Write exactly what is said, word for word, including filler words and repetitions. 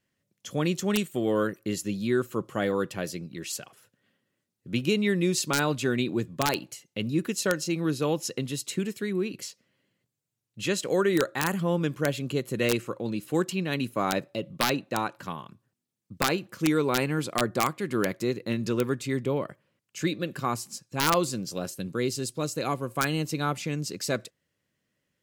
twenty twenty-four is the year for prioritizing yourself. Begin your new smile journey with Byte, and you could start seeing results in just two to three weeks. Just order your at-home impression kit today for only fourteen ninety-five at byte dot com. Byte clear liners are doctor-directed and delivered to your door. Treatment costs thousands less than braces, plus they offer financing options, except